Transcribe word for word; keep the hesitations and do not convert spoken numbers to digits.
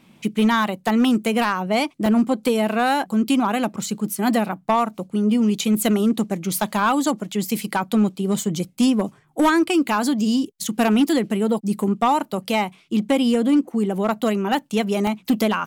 disciplinare talmente grave da non poter continuare la prosecuzione del rapporto, quindi un licenziamento per giusta causa o per giustificato motivo soggettivo, o anche in caso di superamento del periodo di comporto, che è il periodo in cui il lavoratore in malattia viene tutelato.